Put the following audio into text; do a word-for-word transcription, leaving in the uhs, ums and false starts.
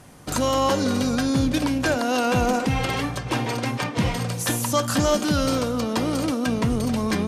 Kalbimde sakladım